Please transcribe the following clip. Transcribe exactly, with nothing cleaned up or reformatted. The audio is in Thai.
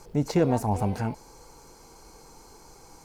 นี่เชื่อมมาสองสามครั้ง